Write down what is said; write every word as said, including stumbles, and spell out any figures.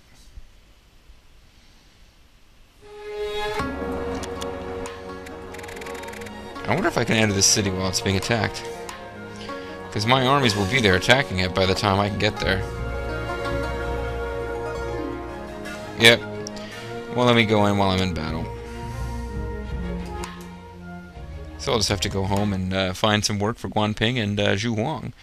I wonder if I can enter this city while it's being attacked. Because my armies will be there attacking it by the time I can get there. Yep. Well, let me go in while I'm in battle. So I'll just have to go home and uh, find some work for Guan Ping and uh, Zhu Huang.